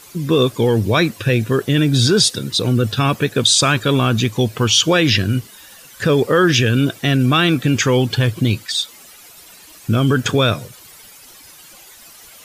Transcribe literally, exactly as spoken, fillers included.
book or white paper in existence on the topic of psychological persuasion, coercion, and mind control techniques. Number twelve.